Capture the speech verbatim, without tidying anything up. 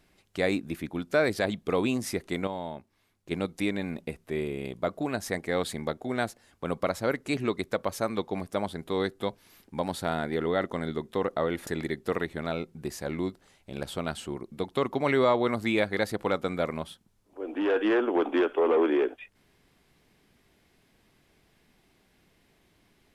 que hay dificultades, ya hay provincias que no, que no tienen este, vacunas, se han quedado sin vacunas. Bueno, para saber qué es lo que está pasando, cómo estamos en todo esto, vamos a dialogar con el doctor Abel, el director regional de salud en la zona sur. Doctor, ¿cómo le va? Buenos días, gracias por atendernos. Buen día, Ariel, buen día a toda la audiencia.